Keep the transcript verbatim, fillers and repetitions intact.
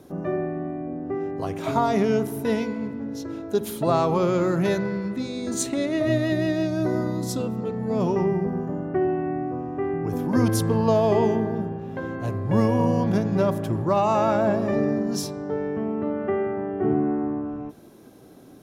Like higher things that flower in these hills of Monroe, with roots below and room enough to rise.